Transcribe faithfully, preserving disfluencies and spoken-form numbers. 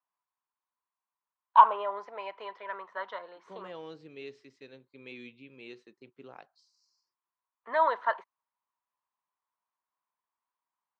Amanhã, onze e meia, tem o treinamento da Jelly, sim. Como é onze e meia, se sendo que meio-dia e meia você tem pilates? Não, eu falei...